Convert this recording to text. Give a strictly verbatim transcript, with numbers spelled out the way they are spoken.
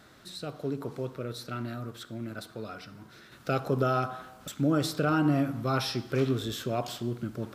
Sa koliko potpore od strane Europske unije raspolažemo. Tako da s moje strane vaši prijedlozi su apsolutno potpuno